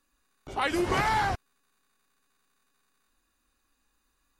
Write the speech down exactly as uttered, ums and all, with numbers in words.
Spider-Man!